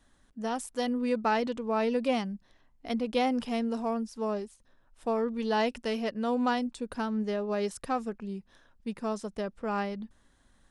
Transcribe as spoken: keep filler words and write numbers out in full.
Thus then we abided a while again, and again came the horn's voice, for belike they had no mind to come their ways covertly, because of their pride.